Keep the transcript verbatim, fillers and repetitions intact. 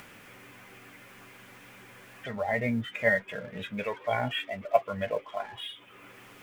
The riding's character is middle class and upper middle class.